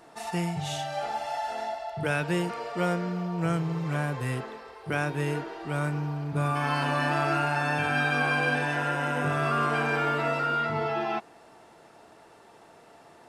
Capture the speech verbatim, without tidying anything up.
Fish, rabbit, run, run, rabbit, rabbit, run by.